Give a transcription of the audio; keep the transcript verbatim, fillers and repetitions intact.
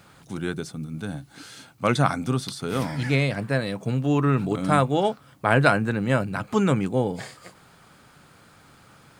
이래야 됐었는데 말을 잘 안 들었었어요. 이게 간단해요. 공부를 못하고 네. 말도 안 들으면 나쁜 놈이고